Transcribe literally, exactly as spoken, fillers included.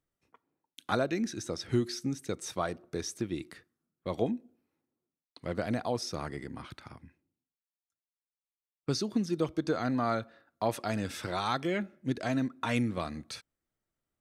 Allerdings ist das höchstens der zweitbeste Weg. Warum? Weil wir eine Aussage gemacht haben. Versuchen Sie doch bitte einmal auf eine Frage mit einem Einwand